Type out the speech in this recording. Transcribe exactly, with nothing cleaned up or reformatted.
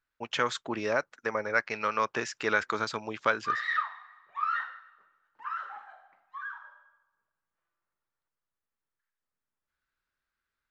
mucha oscuridad, de manera que no notes que las cosas son muy falsas.